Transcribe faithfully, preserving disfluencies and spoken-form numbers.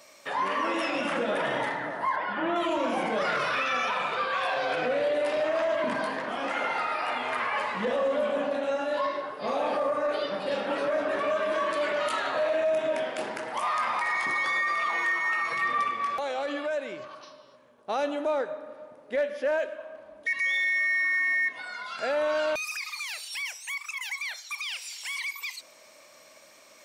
On your mark, get set, and